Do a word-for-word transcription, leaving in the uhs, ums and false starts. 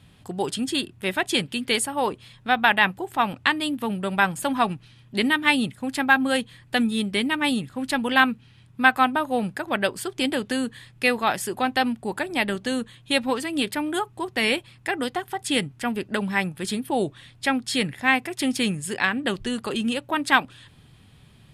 của Bộ Chính trị về phát triển kinh tế xã hội và bảo đảm quốc phòng an ninh vùng đồng bằng sông Hồng đến năm hai nghìn không trăm ba mươi, tầm nhìn đến năm hai nghìn không trăm bốn mươi lăm, mà còn bao gồm các hoạt động xúc tiến đầu tư, kêu gọi sự quan tâm của các nhà đầu tư, hiệp hội doanh nghiệp trong nước, quốc tế, các đối tác phát triển trong việc đồng hành với chính phủ trong triển khai các chương trình dự án đầu tư có ý nghĩa quan trọng